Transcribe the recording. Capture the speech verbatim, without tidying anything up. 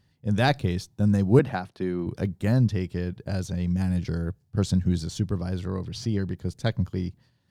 In that case, then they would have to, again, take it as a manager, person who's a supervisor or overseer, because technically